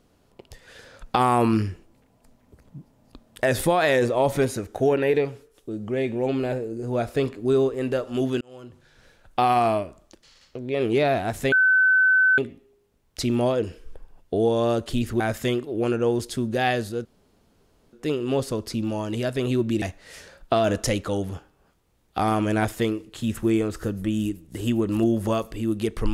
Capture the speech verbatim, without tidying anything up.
Um, as far as offensive coordinator with Greg Roman, who I think will end up moving on, uh, again, yeah, I think T. Martin or Keith. I think one of those two guys. I think more so T. Martin. He, I think he would be the uh, to take over. Um, and I think Keith Williams could be. He would move up. He would get promoted.